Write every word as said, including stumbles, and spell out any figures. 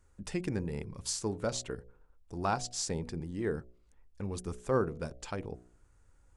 had taken the name of Sylvester, the last saint in the year, and was the third of that title.